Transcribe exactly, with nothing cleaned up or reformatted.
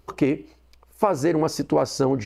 Por que fazer uma situação de